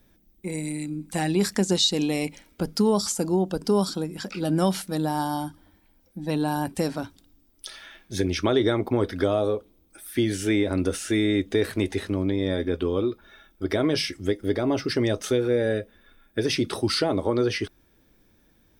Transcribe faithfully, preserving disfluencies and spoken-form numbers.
תהליך כזה של פתוח, סגור, פתוח לנוף ול, ולטבע. זה נשמע לי גם כמו אתגר פיזי, הנדסי, טכני, תכנוני גדול, וגם, יש, וגם משהו שמייצר איזושהי תחושה, נכון? איזושהי